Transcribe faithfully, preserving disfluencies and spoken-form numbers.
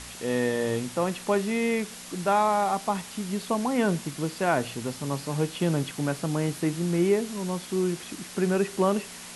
É, então a gente pode dar a partir disso amanhã. O que, que você acha dessa nossa rotina? A gente começa amanhã às seis e meia, os nossos os primeiros planos.